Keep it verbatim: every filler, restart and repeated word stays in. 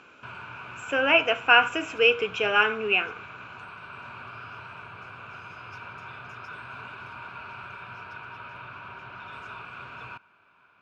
Select the fastest way to Jalan Riang.